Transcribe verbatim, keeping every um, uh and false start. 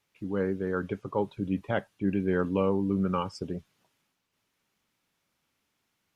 Way they are difficult to detect due to their low luminosity.